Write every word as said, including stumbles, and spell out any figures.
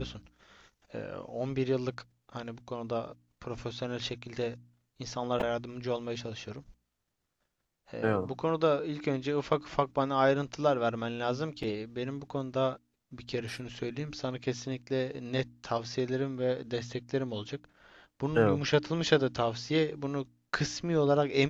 biliyorsun. Ee, on bir yıllık hani bu konuda profesyonel şekilde insanlara yardımcı olmaya çalışıyorum. Ee, Evet. bu konuda ilk önce ufak ufak bana ayrıntılar vermen lazım ki benim bu konuda bir kere şunu söyleyeyim, sana kesinlikle net tavsiyelerim ve desteklerim olacak. Bunun Evet. yumuşatılmış adı tavsiye. Bunu kısmi olarak